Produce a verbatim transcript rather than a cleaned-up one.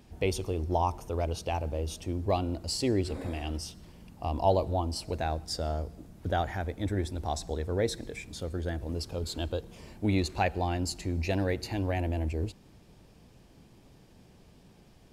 basically lock the Redis database to run a series of commands um, all at once without, uh, without having, introducing the possibility of a race condition. So for example, in this code snippet, we use pipelines to generate ten random integers.